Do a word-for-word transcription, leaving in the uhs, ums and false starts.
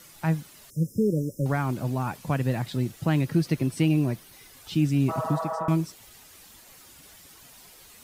I've played around a lot, quite a bit actually, playing acoustic and singing like cheesy acoustic songs.